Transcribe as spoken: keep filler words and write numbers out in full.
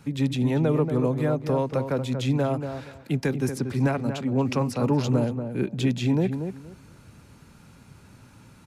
W dziedzinie neurobiologia to taka dziedzina interdyscyplinarna, czyli łącząca różne dziedziny.